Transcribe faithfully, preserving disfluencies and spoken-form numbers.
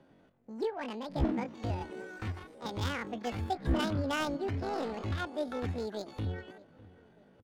You want to make it look good. And now for just six ninety-nine you can with AppVision T V.